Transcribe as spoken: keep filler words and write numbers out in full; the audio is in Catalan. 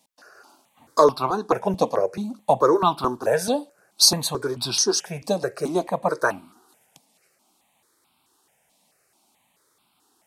El treball per compte propi o per una altra empresa sense autorització escrita d'aquella que pertany.